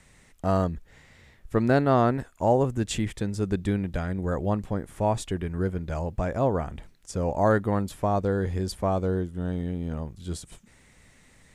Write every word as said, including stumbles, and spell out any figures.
Um, from then on, all of the chieftains of the Dunedain were at one point fostered in Rivendell by Elrond. So Aragorn's father, his father, you know, just